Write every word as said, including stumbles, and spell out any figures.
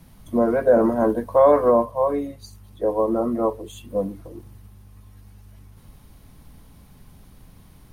روزمره در محل کار راههایی است که جوانان را پشتیبانی کنیم.